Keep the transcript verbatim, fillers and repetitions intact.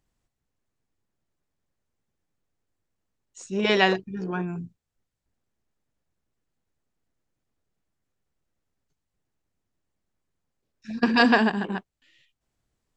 Sí, el Aleph es bueno.